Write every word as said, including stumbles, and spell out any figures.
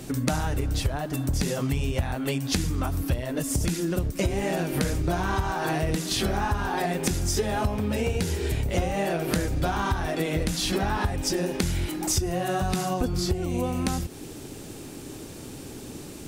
Everybody tried to tell me I made you my fantasy. Look, everybody tried to tell me. Everybody tried to tell me. But you were my